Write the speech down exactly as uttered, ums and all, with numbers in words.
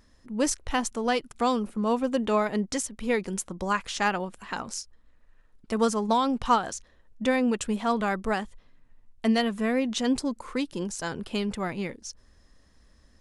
whisked past the light thrown from over the door and disappeared against the black shadow of the house. There was a long pause, during which we held our breath, and then a very gentle creaking sound came to our ears.